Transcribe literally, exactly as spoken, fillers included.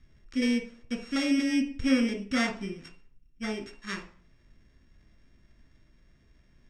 to the flaming pyramid darkness went out.